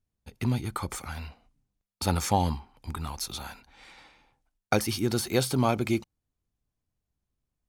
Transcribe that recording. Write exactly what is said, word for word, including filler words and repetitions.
Immer ihr Kopf ein. Seine Form, um genau zu sein. Als ich ihr das erste Mal begegnete,